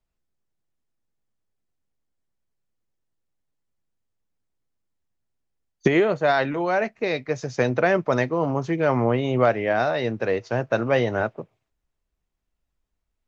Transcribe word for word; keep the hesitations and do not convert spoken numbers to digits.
Sí, o sea, hay lugares que, que se centran en poner como música muy variada y entre esas está el vallenato.